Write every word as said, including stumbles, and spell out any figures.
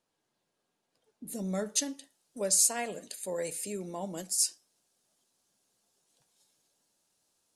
The merchant was silent for a few moments.